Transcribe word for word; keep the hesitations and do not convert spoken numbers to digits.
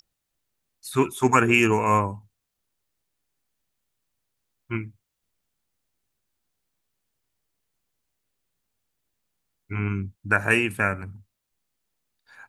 سو سوبر هيرو، اه. مم. مم. ده حقيقي فعلا.